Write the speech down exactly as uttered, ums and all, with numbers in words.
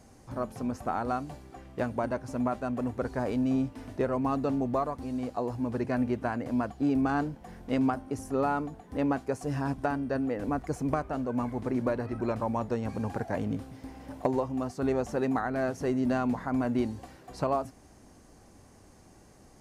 Rabb semesta alam, yang pada kesempatan penuh berkah ini, di Ramadan Mubarak ini, Allah memberikan kita nikmat iman, nikmat Islam, nikmat kesehatan, dan nikmat kesempatan untuk mampu beribadah di bulan Ramadan yang penuh berkah ini. Allahumma sholli wa sallim ala Sayyidina Muhammadin. Salat